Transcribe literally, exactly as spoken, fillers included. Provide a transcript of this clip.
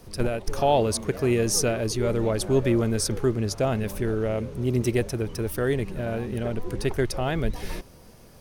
to that call as quickly as uh, as you otherwise will be when this improvement is done. If you're uh, needing to get to the to the ferry, uh, you know, at a particular time, and